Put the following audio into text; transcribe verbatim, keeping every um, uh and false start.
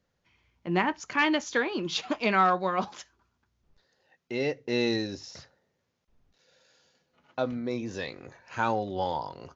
And that's kind of strange in our world. It is amazing how long